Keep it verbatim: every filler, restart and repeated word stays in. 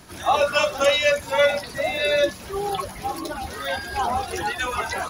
Hazrat Sayyid